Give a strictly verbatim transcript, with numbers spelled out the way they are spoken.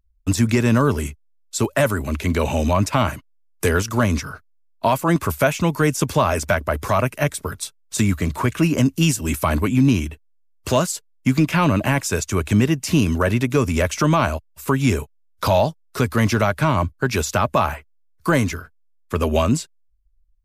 ones who get in early so everyone can go home on time. There's Grainger, offering professional-grade supplies backed by product experts so you can quickly and easily find what you need. Plus, you can count on access to a committed team ready to go the extra mile for you. Call, click Grainger dot com, or just stop by. Grainger, for the ones